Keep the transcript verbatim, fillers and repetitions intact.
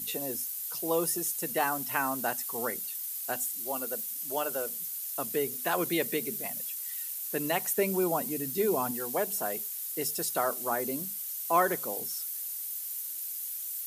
is closest to downtown, that's great. That's one of the one of the a big that would be a big advantage. The next thing we want you to do on your website is to start writing articles